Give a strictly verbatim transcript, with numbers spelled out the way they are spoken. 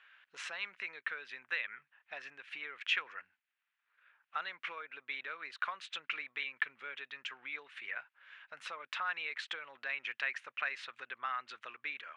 The same thing occurs in them as in the fear of children. Unemployed libido is constantly being converted into real fear, and so a tiny external danger takes the place of the demands of the libido.